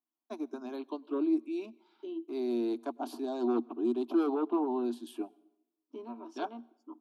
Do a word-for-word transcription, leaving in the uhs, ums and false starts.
hay que tener el control y, y sí. eh, capacidad de voto, derecho de voto o de decisión. Tienes razón. ¿Ya? No.